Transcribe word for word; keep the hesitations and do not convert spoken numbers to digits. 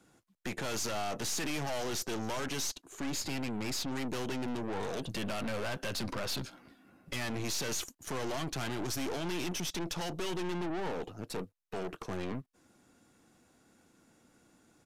because uh, the City Hall is the largest freestanding masonry building in the world. Did not know that. That's impressive. And he says for a long time it was the only interesting tall building in the world. That's a bold claim.